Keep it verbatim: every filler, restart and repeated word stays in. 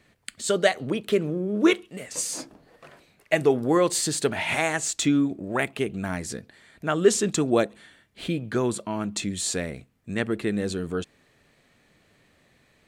so that we can witness. And the world system has to recognize it. Now listen to what he goes on to say. Nebuchadnezzar, verse